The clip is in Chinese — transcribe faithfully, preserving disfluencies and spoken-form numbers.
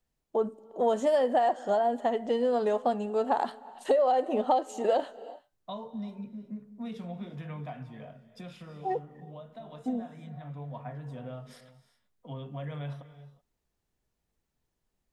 我我现在在荷兰才真正的流放宁古塔，所以我还挺好奇的。哦，你你你你为什么会有这种感觉？就是我在我现在的嗯印象中，我还是觉得，我我认为荷